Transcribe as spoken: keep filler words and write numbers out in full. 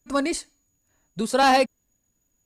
त्वनिश। दूसरा है